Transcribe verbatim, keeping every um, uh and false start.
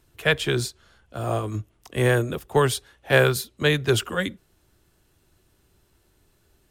catches, um, and, of course, has made this great